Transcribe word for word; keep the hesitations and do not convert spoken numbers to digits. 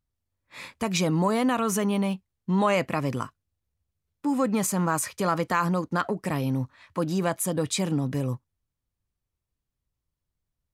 Takže moje narozeniny, moje pravidla. Původně jsem vás chtěla vytáhnout na Ukrajinu, podívat se do Černobylu.